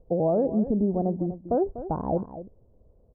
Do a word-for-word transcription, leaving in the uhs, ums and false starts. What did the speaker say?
Or you can be one of the first five